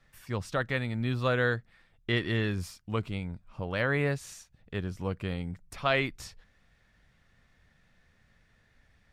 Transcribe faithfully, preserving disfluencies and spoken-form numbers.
You'll start getting a newsletter. It is looking hilarious. It is looking tight.